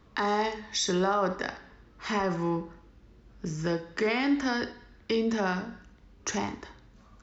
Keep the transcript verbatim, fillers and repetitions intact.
I should have the great interest